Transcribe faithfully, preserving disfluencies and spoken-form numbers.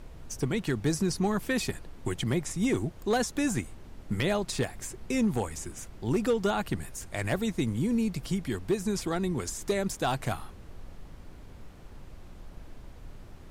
It's to make your business more efficient, which makes you less busy. Mail checks, invoices, legal documents, and everything you need to keep your business running with Stamps dot com.